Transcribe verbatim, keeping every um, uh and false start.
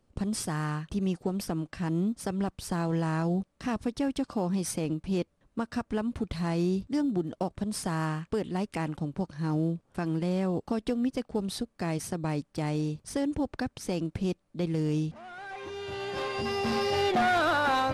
พรรษาที่มีความสำคัญสำหรับชาวลาวข้าพเจ้าจะขอให้แสงเพชรมาขับล้ำผู้ไทยเรื่องบุญออกพรรษาเปิดรายการของพวกเฮาฟังแล้วขอจงมีแต่ความสุขกายสบายใจเชิญพบกับแสงเพชรได้เลย